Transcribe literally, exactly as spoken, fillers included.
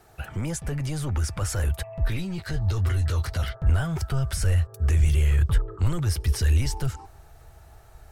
Место, где зубы спасают. Клиника «Добрый доктор». Нам в Туапсе доверяют. Много специалистов,